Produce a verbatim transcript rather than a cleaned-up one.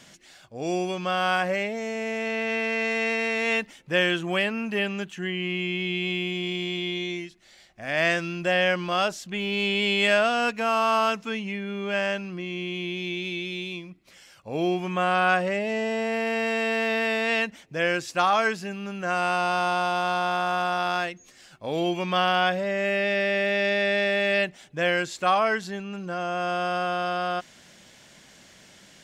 Over my head there's wind in the trees, and there must be a God for you and me. Over my head there's stars in the night. Over my head there's stars in the night.